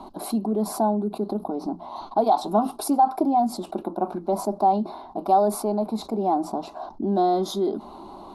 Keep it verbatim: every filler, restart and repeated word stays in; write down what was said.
figuração do que outra coisa. Aliás, vamos precisar de crianças, porque a própria peça tem aquela cena com as crianças, mas